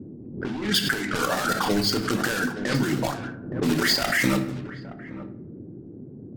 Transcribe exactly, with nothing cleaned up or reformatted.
The newspaper articles have prepared everyone for the reception of